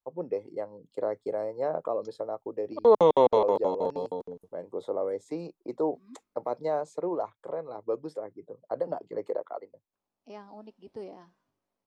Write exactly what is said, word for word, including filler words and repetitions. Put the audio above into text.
apapun deh yang kira-kiranya kalau misalnya aku dari Pulau Jawa nih main ke Sulawesi itu tempatnya seru lah, keren lah, bagus lah gitu. Ada nggak kira-kira Kak Alina? Yang unik gitu ya?